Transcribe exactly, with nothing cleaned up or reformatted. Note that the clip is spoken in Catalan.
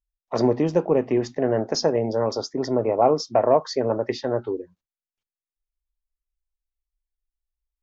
Els motius decoratius tenen antecedents en els estils medievals, barrocs i en la mateixa natura.